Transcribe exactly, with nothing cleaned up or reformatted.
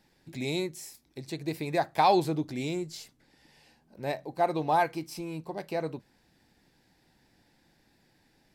clientes, ele tinha que defender a causa do cliente, né? O cara do marketing, como é que era do